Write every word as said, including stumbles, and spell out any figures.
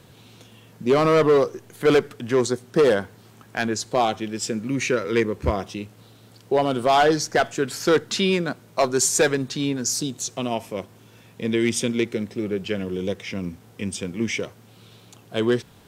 The Honorable Philip Joseph Pear and his party, the Saint Lucia Labour Party, who I'm advised captured thirteen of the seventeen seats on offer in the recently concluded general election in Saint Lucia. I wish